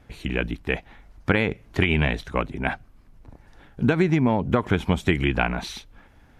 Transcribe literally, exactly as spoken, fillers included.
hiljadite, pre trinaest godina. Da vidimo dokle smo stigli danas.